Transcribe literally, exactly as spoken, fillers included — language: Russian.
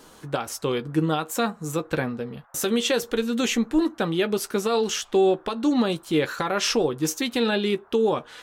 Да, стоит гнаться за трендами. Совмещая с предыдущим пунктом, я бы сказал, что подумайте хорошо, действительно ли то,